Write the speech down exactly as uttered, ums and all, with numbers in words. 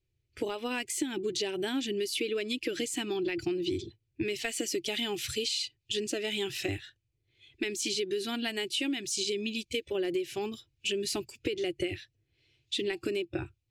Pour avoir accès à un bout de jardin, je ne me suis éloignée que récemment de la grande ville. Mais face à ce carré en friche, je ne savais rien faire. Même si j'ai besoin de la nature, même si j'ai milité pour la défendre, je me sens coupée de la terre. Je ne la connais pas.